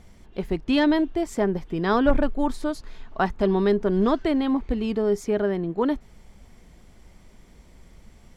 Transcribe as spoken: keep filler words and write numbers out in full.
Efectivamente, se han destinado los recursos. Hasta el momento no tenemos peligro de cierre de ninguna